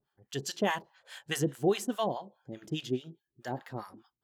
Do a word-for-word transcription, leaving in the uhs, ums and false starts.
Just a chat. Visit voice of all m t g dot com.